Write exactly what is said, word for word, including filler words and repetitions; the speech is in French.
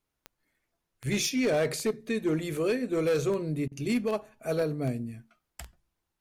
Vichy a accepté de livrer de la zone dite libre à l'Allemagne.